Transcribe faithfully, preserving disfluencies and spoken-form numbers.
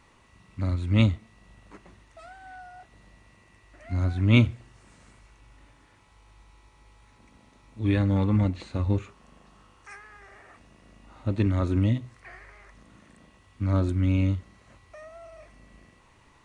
Nazmi. Nazmi. Uyan oğlum, hadi sahur. Hadi Nazmi. Nazmi.